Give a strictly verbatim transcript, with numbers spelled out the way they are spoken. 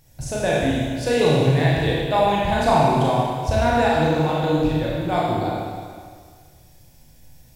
ဆက်လက်ပြီးစက်ရုံဝန်ထမ်းဖြစ်တာဝန်ထမ်းဆောင်မှုကြောင့်ဆန္ဒပြအလုပ်သမားတို့ဖြစ်တဲ့ဦးလာကိုက